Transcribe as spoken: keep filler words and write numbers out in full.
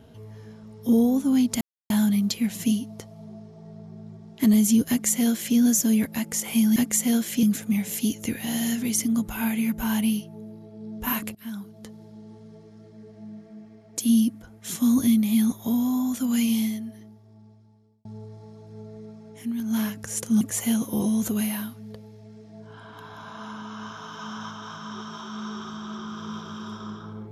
all the way down into your feet. And as you exhale, feel as though you're exhaling, exhale feeling from your feet through every single part of your body, back out. Deep, full inhale all the way in. And relaxed, exhale all the way out.